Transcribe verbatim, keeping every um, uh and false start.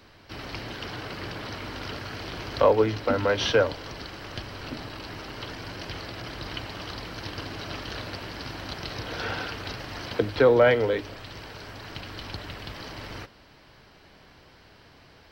Always by myself. Until Langley.